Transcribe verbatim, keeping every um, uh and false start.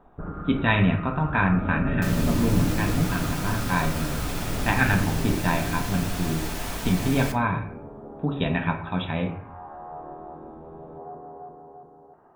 จิตใจเนี่ยก็ต้องการสารอาหารบำรุงเหมือนกันทุกอย่างจากร่างกายแต่อาหารของจิตใจครับมันคือสิ่งที่เรียกว่าผู้เขียนนะครับเขาใช้